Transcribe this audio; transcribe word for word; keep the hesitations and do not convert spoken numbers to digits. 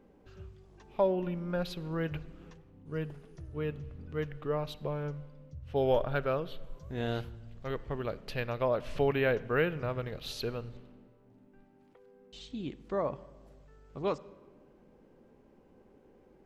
Holy massive red, red, red, red grass biome. For what, hay bales? Yeah. I got probably like ten. I got like forty-eight bread and I've only got seven. Shit, bro. I've got